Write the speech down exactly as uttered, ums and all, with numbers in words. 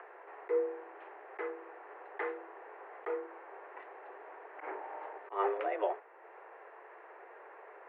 On label.